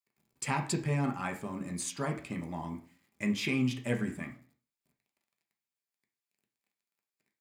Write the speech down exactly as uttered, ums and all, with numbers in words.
Tap to Pay on iPhone and Stripe came along and changed everything.